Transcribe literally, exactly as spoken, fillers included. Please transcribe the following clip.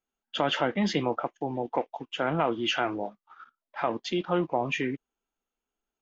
在財經事務及庫務局局長劉怡翔和投資推廣署